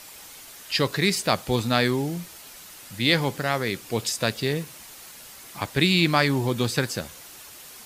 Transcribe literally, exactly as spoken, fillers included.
čo Krista poznajú v jeho pravej podstate a prijímajú ho do srdca.